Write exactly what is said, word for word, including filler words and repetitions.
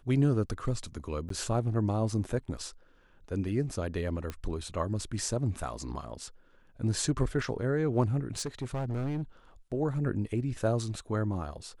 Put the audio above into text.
We know that the crust of the globe is five hundred miles in thickness. Then the inside diameter of Pellucidar must be seven thousand miles, and the superficial area one hundred sixty-five million, four hundred eighty thousand square miles.